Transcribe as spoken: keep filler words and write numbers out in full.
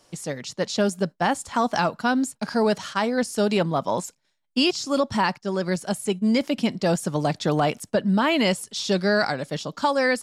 research that shows the best health outcomes occur with higher sodium levels. Each little pack delivers a significant dose of electrolytes, but minus sugar, artificial colors,